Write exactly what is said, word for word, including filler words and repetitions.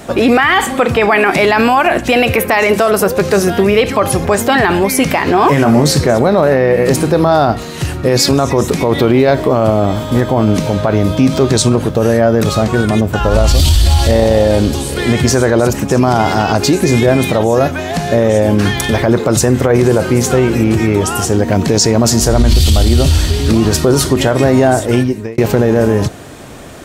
Y más porque, bueno, el amor tiene que estar en todos los aspectos de tu vida y, por supuesto, en la música, ¿no? En la música. Bueno, eh, este tema es una co coautoría uh, mía con, con Parientito, que es un locutor de allá de Los Ángeles. Mando un fuerte abrazo. Eh, le quise regalar este tema a, a Chiquis el día de nuestra boda. Eh, la jalé para el centro ahí de la pista y, y, y este, se le canté. Se llama Sinceramente Tu Marido. Y después de escucharla, ella, ella, de ella fue la idea de...